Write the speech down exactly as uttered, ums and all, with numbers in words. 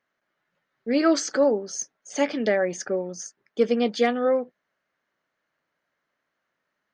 Real schools, secondary schools, giving a general